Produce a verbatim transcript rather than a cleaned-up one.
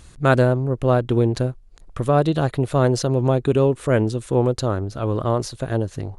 "Madam," replied De Winter, "provided I can find some of my good old friends of former times, I will answer for anything."